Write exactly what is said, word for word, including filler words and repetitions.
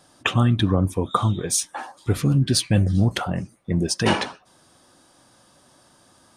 declined to run for Congress, preferring to spend more time in the state.